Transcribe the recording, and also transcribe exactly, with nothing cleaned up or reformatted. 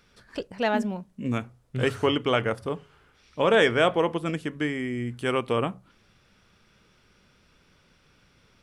Χλεβασμού. Ναι. Έχει πολύ πλάκα αυτό. Ωραία ιδέα, απορώ πως δεν έχει μπει καιρό τώρα.